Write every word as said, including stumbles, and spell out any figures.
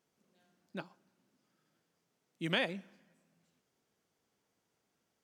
No. You may.